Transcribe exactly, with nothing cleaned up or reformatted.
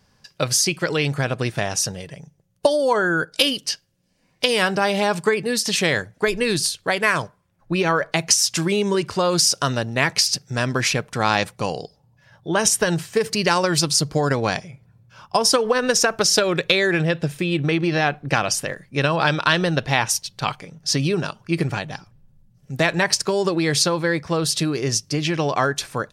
of Secretly Incredibly Fascinating. Four, eight. And I have great news to share. Great news right now. We are extremely close on the next membership drive goal. Less than fifty dollars of support away. Also, when this episode aired and hit the feed, maybe that got us there. You know, I'm I'm in the past talking, so you know, you can find out. That next goal that we are so very close to is digital art for